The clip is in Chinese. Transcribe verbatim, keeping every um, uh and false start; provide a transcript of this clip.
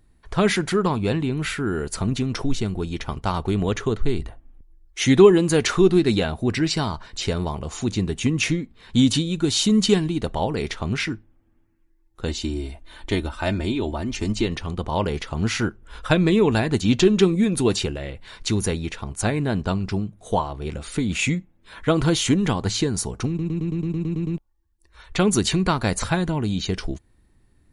他是知道元陵市曾经出现过一场大规模撤退的，许多人在车队的掩护之下前往了附近的军区以及一个新建立的堡垒城市。可惜这个还没有完全建成的堡垒城市还没有来得及真正运作起来，就在一场灾难当中化为了废墟，让他寻找的线索中，张子清大概猜到了一些处